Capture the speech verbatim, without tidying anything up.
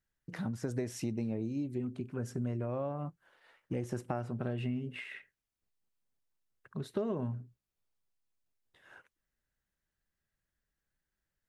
Calma, vocês decidem aí, veem o que que vai ser melhor, e aí vocês passam pra gente. Gostou?